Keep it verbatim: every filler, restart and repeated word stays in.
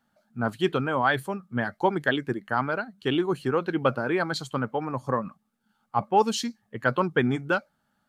να βγει το νέο iPhone με ακόμη καλύτερη κάμερα και λίγο χειρότερη μπαταρία μέσα στον επόμενο χρόνο. Απόδοση εκατόν πενήντα